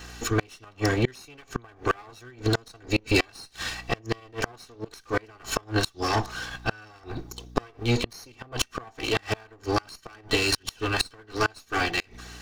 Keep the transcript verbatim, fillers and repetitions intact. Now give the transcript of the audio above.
information on here. You're seeing it from my browser, even though it's on a V P S, and then it also looks great on a phone as well. Um, but you can see how much profit you had over the last five days, which is when I started last Friday.